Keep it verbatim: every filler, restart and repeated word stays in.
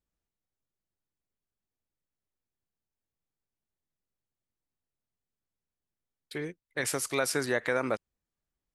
Sí, esas clases ya quedan bastante.